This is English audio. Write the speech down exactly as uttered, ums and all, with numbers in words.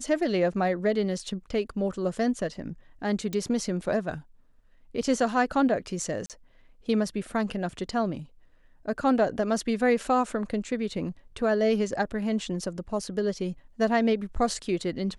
heavily of my readiness to take mortal offence at him, and to dismiss him for ever. It is a high conduct, he says, he must be frank enough to tell me, a conduct that must be very far from contributing to allay his apprehensions of the possibility that I may be prosecuted into